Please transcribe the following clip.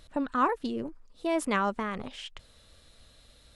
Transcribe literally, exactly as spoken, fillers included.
From our view, he has now vanished.